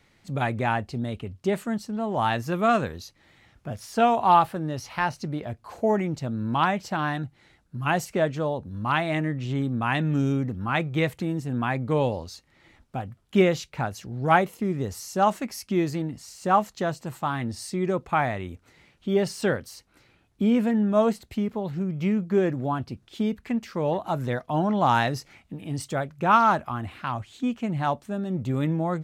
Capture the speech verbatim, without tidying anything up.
by God to make a difference in the lives of others. But so often this has to be according to my time, my schedule, my energy, my mood, my giftings, and my goals. But Gish cuts right through this self-excusing, self-justifying pseudo-piety. He asserts, even most people who do good want to keep control of their own lives and instruct God on how He can help them in doing more